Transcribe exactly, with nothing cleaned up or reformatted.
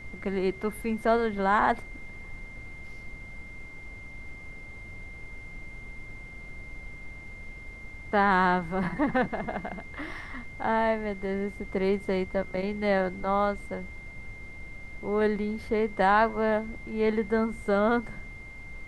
Aquele tufinho só dos lados. Tava. Ai, meu Deus, esse três aí também, né? Nossa, o olhinho cheio d'água e ele dançando.